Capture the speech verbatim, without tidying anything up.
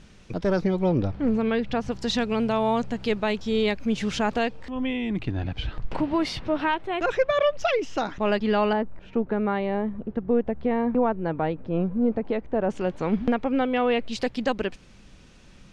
A teraz nie ogląda. Za moich czasów to się oglądało takie bajki jak Misiu Szatek. Muminki najlepsze. Kubuś Puchatek. No chyba Roncajsa. Polek i Lolek, Pszczółkę Maję. I to były takie ładne bajki. Nie takie jak teraz lecą. Na pewno miały jakiś taki dobry